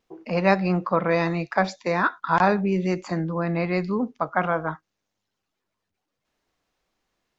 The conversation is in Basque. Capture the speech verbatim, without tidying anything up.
Eraginkorrean ikastea ahalbidetzen duen eredu bakarra da.